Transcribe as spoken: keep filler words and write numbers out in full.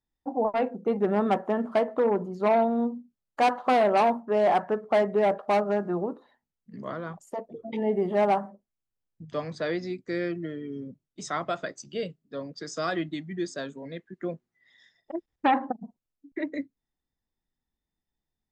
On pourrait quitter demain matin très tôt, disons quatre heures. Là, on fait à peu près deux à trois heures de route. Voilà. sept heures, on est déjà là. Donc, ça veut dire que le... il ne sera pas fatigué. Donc, ce sera le début de sa journée plutôt.